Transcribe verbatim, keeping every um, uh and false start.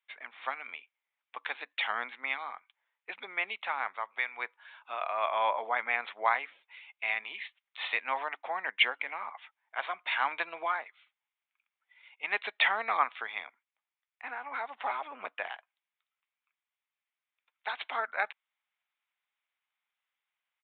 in front of me because it turns me on. There's been many times I've been with a, a, a white man's wife, and he's sitting over in the corner jerking off as I'm pounding the wife. And it's a turn on for him. And I don't have a problem with that. That's part, that's